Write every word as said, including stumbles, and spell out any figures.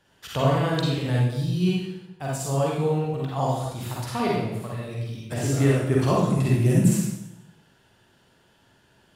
steuern die Energieerzeugung und auch die Verteilung von Energie besser. Also wir, wir brauchen Intelligenz,